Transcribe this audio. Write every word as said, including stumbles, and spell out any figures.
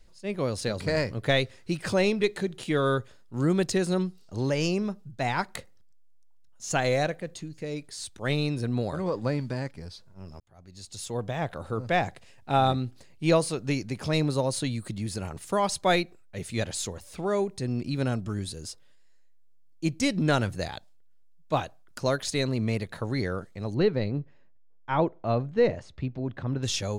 Snake oil salesman. Okay. Okay. He claimed it could cure rheumatism, lame back, sciatica, toothache, sprains, and more. I don't know what lame back is. I don't know. Probably just a sore back or hurt huh. back. Um, he also the, the claim was also you could use it on frostbite, if you had a sore throat, and even on bruises. It did none of that. But Clark Stanley made a career and a living out of this. People would come to the show,